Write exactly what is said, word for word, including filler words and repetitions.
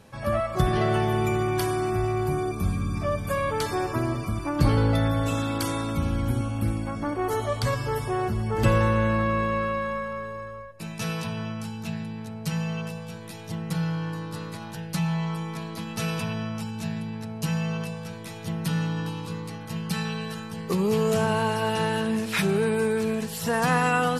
Oh, I've heard a thousand